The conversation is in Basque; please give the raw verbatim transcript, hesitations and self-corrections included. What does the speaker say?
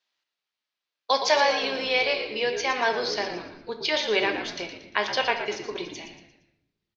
Hotza badirudi ere bihotzean badu zerma, utziozue erakusten, altxorrak deskubritzen.